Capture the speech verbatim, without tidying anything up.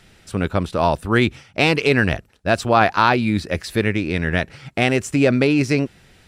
when it comes to all three, and internet. That's why I use Xfinity Internet, and it's the amazing